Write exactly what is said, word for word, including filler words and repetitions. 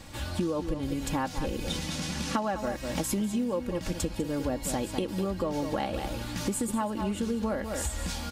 you open a new tab page. However, as soon as you open a particular website, it will go away. This is how it usually works.